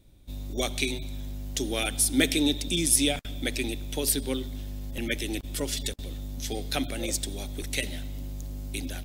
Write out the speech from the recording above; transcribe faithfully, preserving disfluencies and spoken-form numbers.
working towards making it easier, making it possible, and making it profitable for companies to work with Kenya in that